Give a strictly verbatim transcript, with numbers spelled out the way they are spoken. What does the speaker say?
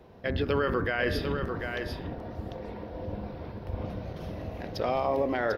Edge of the river, guys. Edge of the river, guys. That's all America.